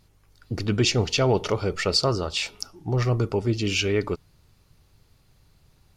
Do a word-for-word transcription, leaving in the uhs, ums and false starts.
Gdyby się chciało trochę przesadzać, można by powiedzieć, że jego